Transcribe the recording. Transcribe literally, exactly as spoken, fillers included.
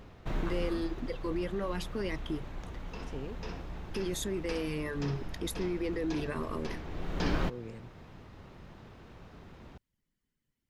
del, del gobierno vasco de aquí. Sí. Que yo soy de... estoy viviendo en Bilbao ahora. Muy bien.